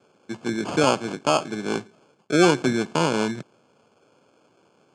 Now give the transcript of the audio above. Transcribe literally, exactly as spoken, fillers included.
to the shop at the top of the or for your phone,